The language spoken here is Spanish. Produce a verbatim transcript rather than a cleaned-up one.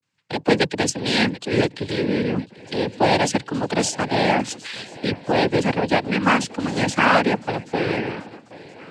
o puede presumir que, que, que puede hacer como otras tareas y puede desarrollarme más como en esa área para poder